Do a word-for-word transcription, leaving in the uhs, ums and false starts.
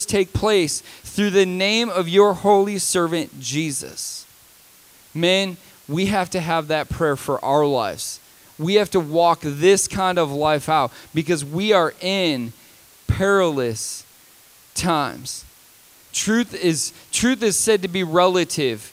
take place through the name of your holy servant, Jesus. Men, we have to have that prayer for our lives. We have to walk this kind of life out because we are in perilous times. Truth is, truth is said to be relative